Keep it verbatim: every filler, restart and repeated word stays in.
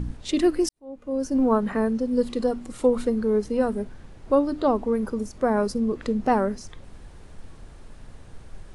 She took his forepaws in one hand and lifted up the forefinger of the other, while the dog wrinkled his brows and looked embarrassed.